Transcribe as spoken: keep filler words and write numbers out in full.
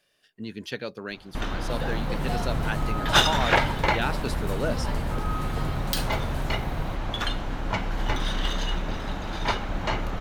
and you can check out the rankings for myself there. You can hit us up at Dingers Pod. You ask us for the list.